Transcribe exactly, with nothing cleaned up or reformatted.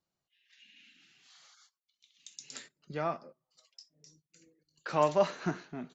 Ya kahva